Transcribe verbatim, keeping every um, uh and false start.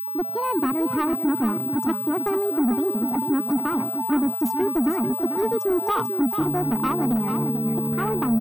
The Cannon battery-powered smoke alarm protects your family from the dangers of smoke and fire. With its discreet design, it's easy to install and suitable for all living areas. It's powered by